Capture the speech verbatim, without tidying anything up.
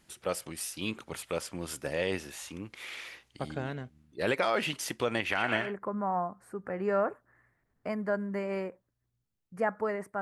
os próximos cinco, para os próximos dez, assim. E Bacana. é legal a gente se planejar, né? Él como superior, en donde ya puedes